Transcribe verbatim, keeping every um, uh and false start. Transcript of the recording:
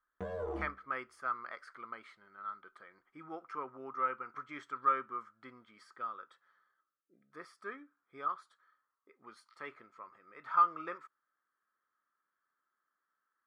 Kemp made some exclamation in an undertone. He walked to a wardrobe and produced a robe of dingy scarlet. "This do?" he asked. It was taken from him. It hung limp.